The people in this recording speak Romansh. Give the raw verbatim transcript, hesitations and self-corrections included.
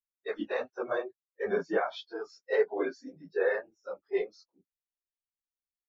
Evidentamein ein ils jasters era buca ils indigens emprems cup.